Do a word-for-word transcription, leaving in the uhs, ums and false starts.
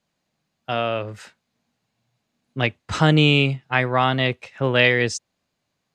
of like punny, ironic, hilarious